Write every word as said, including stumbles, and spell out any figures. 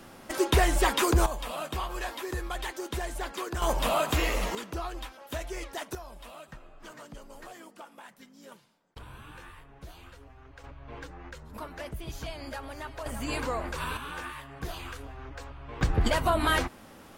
Competition, I'm on up zero. Level man.